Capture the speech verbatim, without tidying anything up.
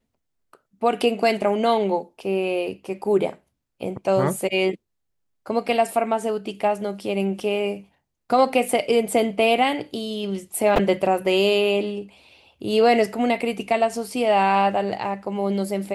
porque encuentra un hongo que, que cura. Ajá. Entonces, como que las farmacéuticas no quieren que, como que se, eh, se enteran y se van detrás de él. Y bueno, es como una crítica a la sociedad, a, la- a cómo nos